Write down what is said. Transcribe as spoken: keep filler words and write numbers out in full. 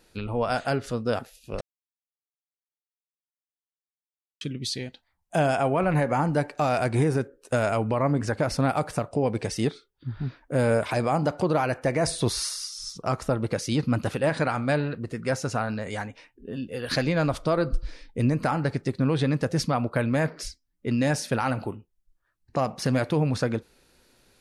اللي هو ألف ضعف. شو اللي بيصير؟ اولا هيبقى عندك اجهزه او برامج ذكاء صناعي اكثر قوه بكثير، هيبقى عندك قدره على التجسس اكثر بكثير. ما انت في الاخر عمال بتتجسس عن، يعني خلينا نفترض ان انت عندك التكنولوجيا ان انت تسمع مكالمات الناس في العالم كله. طب سمعتهم وسجلت،